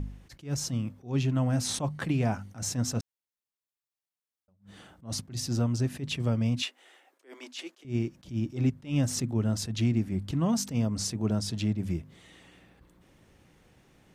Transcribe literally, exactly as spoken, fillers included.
que assim, hoje não é só criar a sensação. Nós precisamos efetivamente permitir que, que ele tenha segurança de ir e vir, que nós tenhamos segurança de ir e vir.